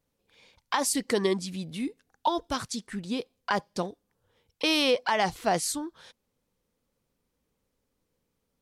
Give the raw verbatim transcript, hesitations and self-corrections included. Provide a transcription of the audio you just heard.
à ce qu'un individu en particulier attend et à la façon